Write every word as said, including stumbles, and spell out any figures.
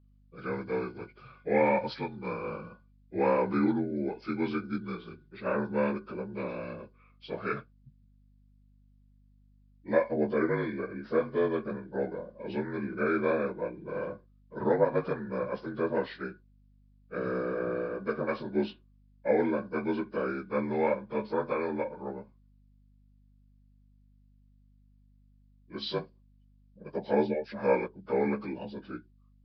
جامد أوي برضه. هو أصلا آه، هو بيقولوا في جزء جديد نازل، مش عارف بقى الكلام ده صحيح. لا هو تقريبا ال- اللي فات ده ده كان الرابع، أظن اللي جاي ده هيبقى ال- الرابع ده كان ألفين وتلاتة وعشرين. آه، ده كان آخر جزء. أقول لك ده الجزء بتاعي ده اللي هو أنت اتفرجت عليه ولا لأ الرابع؟ لسه؟ طب خلاص بقى مش هحرق لك، كنت هقول لك اللي حصل فيه.